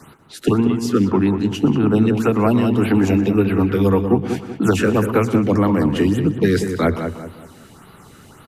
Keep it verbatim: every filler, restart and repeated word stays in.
Stronnictwem politycznym, które nieprzerwanie od osiemdziesiątego dziewiątego roku zasiada w każdym parlamencie. I zwykle jest tak,